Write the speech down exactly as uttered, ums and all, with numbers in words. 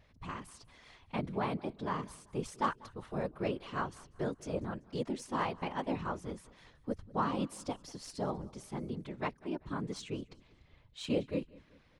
passed, and when at last they stopped before a great house built in on either side by other houses, with wide steps of stone descending directly upon the street, she agreed,